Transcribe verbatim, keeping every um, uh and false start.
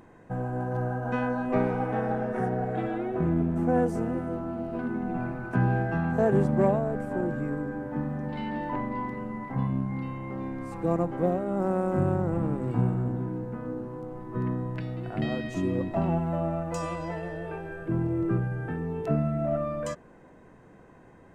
Present that is brought for you, it's gonna burn out your eyes.